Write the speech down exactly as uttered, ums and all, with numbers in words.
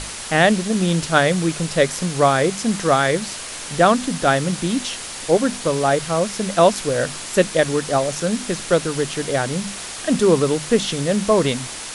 And in the meantime, we can take some rides and drives down to Diamond Beach, over to the lighthouse and elsewhere, said Edward Ellison, his brother Richard adding, and do a little fishing and boating.